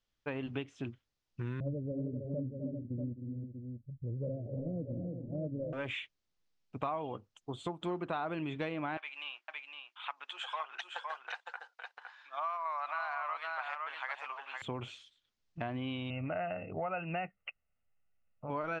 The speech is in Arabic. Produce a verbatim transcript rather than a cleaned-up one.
باقي البيكسل. مم. ماشي، تتعوض. والسوفت وير بتاع ابل مش جاي معايا بجنيه بجنيه، حبيتوش خالص خالص. اه انا راجل بحب الحاجات الاوبن سورس يعني، ما ولا الماك ولا